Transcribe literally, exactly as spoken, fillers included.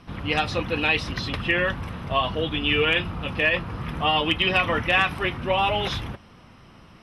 you have something nice and secure uh, holding you in, okay? Uh, we do have our gaff rig throttles.